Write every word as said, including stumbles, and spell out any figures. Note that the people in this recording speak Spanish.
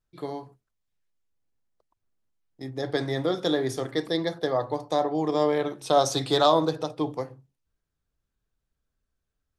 Y dependiendo del televisor que tengas, te va a costar burda ver, o sea, siquiera dónde estás tú, pues.